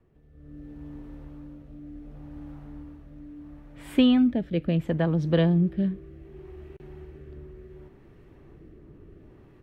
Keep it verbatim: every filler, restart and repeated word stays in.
Sinta a frequência da luz branca.